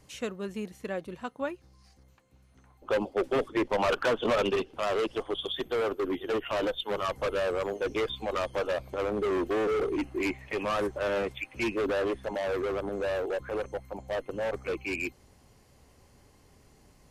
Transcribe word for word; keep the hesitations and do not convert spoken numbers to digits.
شر وزیر سراج الحق وایي کوم حقوق دي په مرکز باندې هغه کې خصوصي تور د بجلی فالس منافع ده زموږ د ګیس منافع ده زموږ د اوبو استعمال چې کېږي د هغې څه معاوضه زموږ وکیل پښتونخوا ته نه ورکړی کېږي